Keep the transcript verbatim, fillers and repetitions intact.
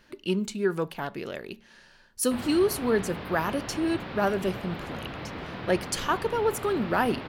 into your vocabulary. So use words of gratitude rather than complaint. Like, talk about what's going right